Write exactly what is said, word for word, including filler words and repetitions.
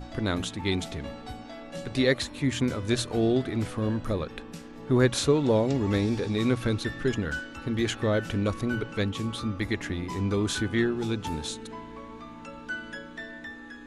pronounced against him, but the execution of this old infirm prelate, who had so long remained an inoffensive prisoner, can be ascribed to nothing but vengeance and bigotry in those severe religionists